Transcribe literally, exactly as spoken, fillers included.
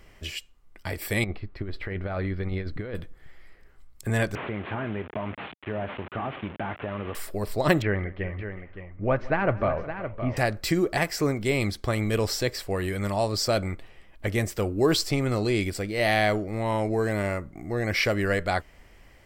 I think, to his trade value than he is good. And then at the same time, they bumped Juraj Slafkovsky back down to the fourth line during the game. During the game, what's that about? What's that about? He's had two excellent games playing middle six for you, and then all of a sudden, against the worst team in the league, it's like, yeah, well, we're gonna we're gonna shove you right back.